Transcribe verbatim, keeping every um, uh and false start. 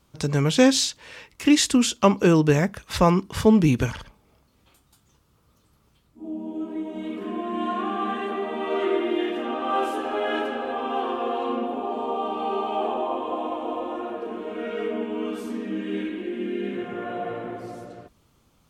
De nummer zes, Christus am Ölberg van Von Bieber.